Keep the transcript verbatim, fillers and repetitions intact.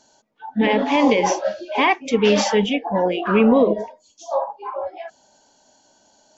My appendix had to be surgically removed.